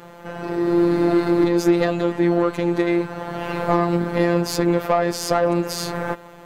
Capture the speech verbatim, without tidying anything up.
is the end of the working day, um, and signifies silence.